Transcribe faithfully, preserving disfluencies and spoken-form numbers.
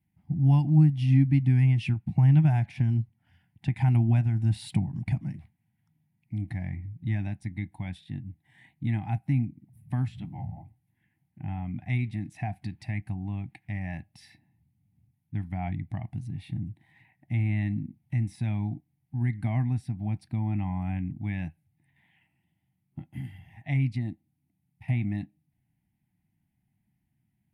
what would you be doing as your plan of action to kind of weather this storm coming? Okay. Yeah, that's a good question. You know, I think, first of all, um, agents have to take a look at their value proposition. And and so regardless of what's going on with agent payment